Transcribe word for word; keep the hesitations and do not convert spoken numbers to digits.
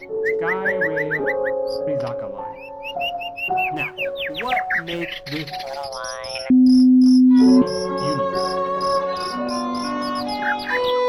Skyway Rizaka line. Now, what makes this line unique?